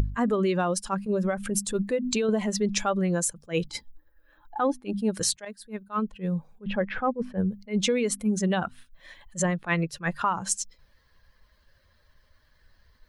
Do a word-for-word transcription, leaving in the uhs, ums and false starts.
I believe I was talking with reference to a good deal that has been troubling us of late. I was thinking of the strikes we have gone through, which are troublesome and injurious things enough, as I am finding to my cost.